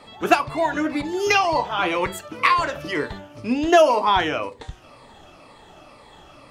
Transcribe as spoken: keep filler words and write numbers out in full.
Without corn, there would be no Ohio. It's out of here. No Ohio.